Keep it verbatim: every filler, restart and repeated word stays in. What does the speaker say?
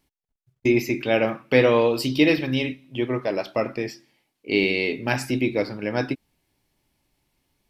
Sí, sí, claro. Pero si quieres venir, yo creo que a las partes eh, más típicas o emblemáticas.